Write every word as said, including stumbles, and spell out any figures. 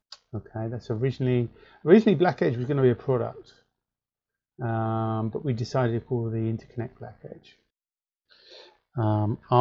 Okay, that's originally originally Black Edge was going to be a product, um, but we decided to call the Interconnect Black Edge. Um,